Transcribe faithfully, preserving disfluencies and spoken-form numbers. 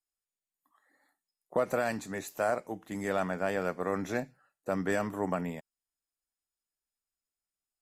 Quatre anys més tard obtingué la medalla de bronze, també amb Romania.